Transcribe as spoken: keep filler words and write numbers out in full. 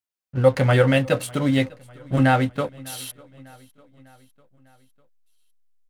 Lo que mayormente obstruye un hábito